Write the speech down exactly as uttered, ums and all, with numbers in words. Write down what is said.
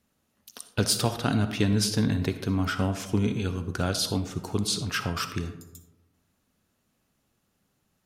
Als Tochter einer Pianistin entdeckte Marchand früh ihre Begeisterung für Kunst und Schauspiel.